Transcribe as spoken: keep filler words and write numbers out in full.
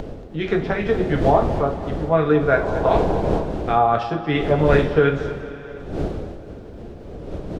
You can change it if you want, but if you want to leave that stock, uh, should be emulation